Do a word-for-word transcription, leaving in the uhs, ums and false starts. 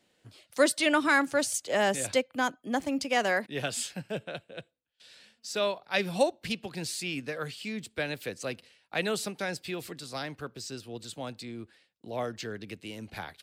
First do no harm, first uh, yeah. stick not nothing together. Yes. So I hope people can see there are huge benefits. Like I know sometimes people for design purposes will just want to do larger to get the impact.